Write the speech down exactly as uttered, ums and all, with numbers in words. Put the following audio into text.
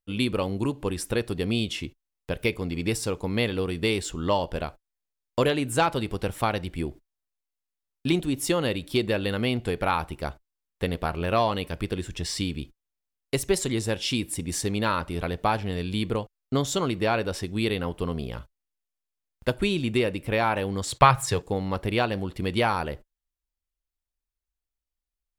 il libro a un gruppo ristretto di amici perché condividessero con me le loro idee sull'opera, ho realizzato di poter fare di più. L'intuizione richiede allenamento e pratica, te ne parlerò nei capitoli successivi, e spesso gli esercizi disseminati tra le pagine del libro non sono l'ideale da seguire in autonomia. Da qui l'idea di creare uno spazio con materiale multimediale,